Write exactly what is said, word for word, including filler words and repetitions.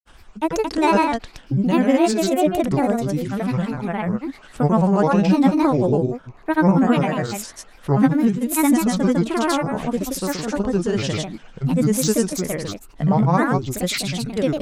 Internet narrates ability from one and another, from rest, from the sense of the power of its social position, and the sisters and marvelous